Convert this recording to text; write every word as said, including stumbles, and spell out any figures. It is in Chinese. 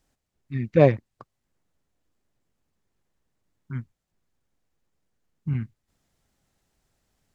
嗯，对，嗯嗯。